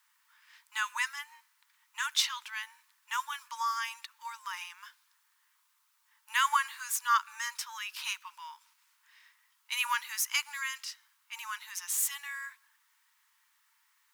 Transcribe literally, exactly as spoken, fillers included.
No women, no children, no one blind or lame, no one who's not mentally capable, anyone who's ignorant, anyone who's a sinner,